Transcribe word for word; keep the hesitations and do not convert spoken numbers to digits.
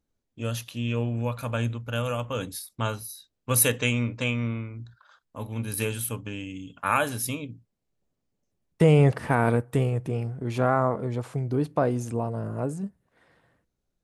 E eu acho que eu vou acabar indo para a Europa antes. Mas você tem, tem algum desejo sobre a Ásia, assim? Tenho, cara, tenho, tenho. Eu já, eu já fui em dois países lá na Ásia.